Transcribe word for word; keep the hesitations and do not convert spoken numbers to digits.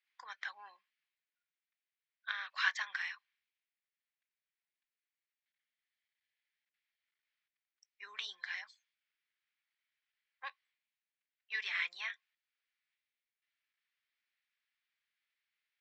것 같다고. 아, 과자인가요? 요리인가요? 어? 요리 아니야?